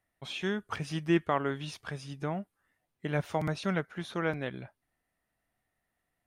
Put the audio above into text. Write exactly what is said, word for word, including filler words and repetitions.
Contentieux, présidé par le vice-président, est la formation la plus solennelle.